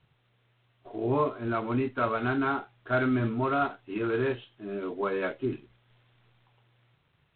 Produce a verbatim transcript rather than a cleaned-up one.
Jugó en la Bonita Banana, Carmen Mora y Everest en el Guayaquil.